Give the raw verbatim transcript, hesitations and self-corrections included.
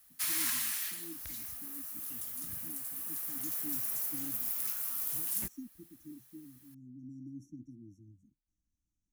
But I see people tend to feel that way when they know something is over.